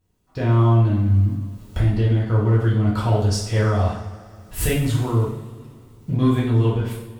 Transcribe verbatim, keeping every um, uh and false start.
down and pandemic or whatever you want to call this era, things were moving a little bit